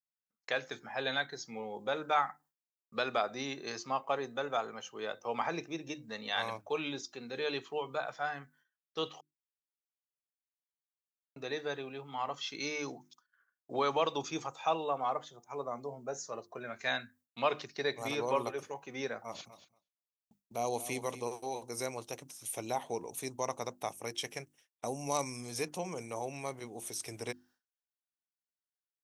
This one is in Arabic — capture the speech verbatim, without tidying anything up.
كلت في محل هناك اسمه بلبع. بلبع دي اسمها قرية بلبع للمشويات، هو محل كبير جدا يعني، آه. في كل اسكندرية ليه فروع بقى، فاهم؟ تدخل دليفري وليهم معرفش ايه و... وبرضه في فتح الله، معرفش فتح الله ده عندهم بس ولا في كل مكان، ماركت كده كبير برضه ليه فروع كبيرة. آه. آه. لا وفي برضه زي ما قلت لك بتاع الفلاح وفي البركه ده بتاع فرايد تشيكن، هم ميزتهم ان هم بيبقوا في اسكندريه